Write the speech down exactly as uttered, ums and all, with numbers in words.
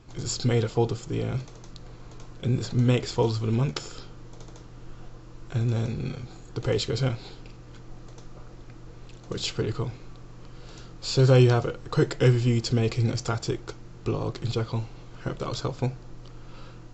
It's made a folder for the year, and this makes folders for the month, and then the page goes here, which is pretty cool. So there you have it, a quick overview to making a static blog in Jekyll. Hope that was helpful.